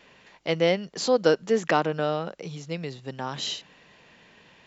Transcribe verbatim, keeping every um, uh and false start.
and then so the this gardener his name is Vinash